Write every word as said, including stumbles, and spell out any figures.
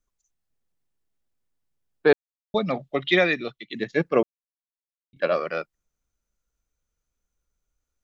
Pero bueno, cualquiera de los que quieres es probita, la verdad.